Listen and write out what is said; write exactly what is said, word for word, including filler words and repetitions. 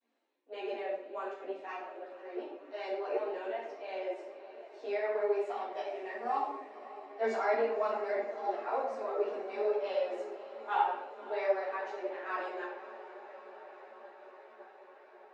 negative one twenty-five over three. And what you'll notice is here where we solve the integral, there's already one third pulled out. So what we can do is uh, where we're actually going to add in that